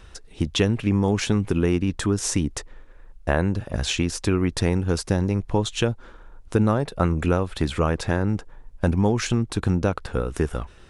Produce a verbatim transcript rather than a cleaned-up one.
He gently motioned the lady to a seat, and, as she still retained her standing posture, the knight ungloved his right hand and motioned to conduct her thither.